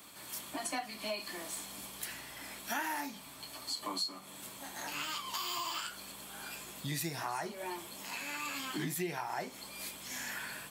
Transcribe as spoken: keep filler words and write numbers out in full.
That's got to be paid, Chris. Hi. I suppose so. You say hi? You say hi?